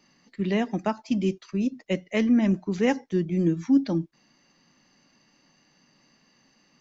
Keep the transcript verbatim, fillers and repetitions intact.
La porte circulaire, en partie détruite, est elle-même couverte d'une voûte en pierre.